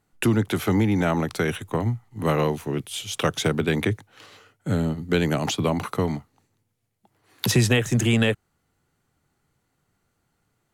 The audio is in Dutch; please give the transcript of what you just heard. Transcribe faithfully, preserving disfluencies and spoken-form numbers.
Toen ik de familie namelijk tegenkwam, waarover we het straks hebben, denk ik, uh, ben ik naar Amsterdam gekomen. Sinds negentien drieënnegentig